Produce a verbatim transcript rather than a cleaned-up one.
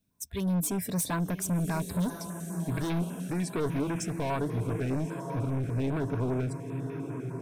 Bringen Sie für das Landtagsmandat mit? Ich bringe dreißig Jahre Führungserfahrung in Verbänden oder Unternehmen überholen.